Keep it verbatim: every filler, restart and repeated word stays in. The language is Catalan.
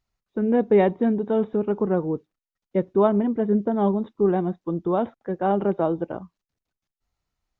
Són de peatge en tot el seu recorregut i actualment presenten alguns problemes puntuals que cal resoldre.